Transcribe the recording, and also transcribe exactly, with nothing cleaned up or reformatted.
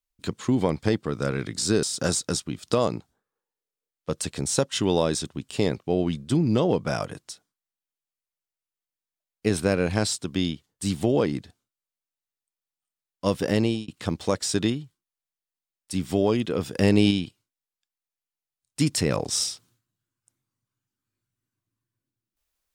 can prove on paper that it exists, as, as we've done. But to conceptualize it, we can't. What we do know about it is that it has to be devoid of any complexity, devoid of any details.